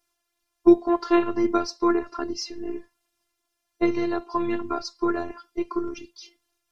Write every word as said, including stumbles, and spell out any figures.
Au contraire des bases polaires traditionnelles, elle est la première base polaire écologique.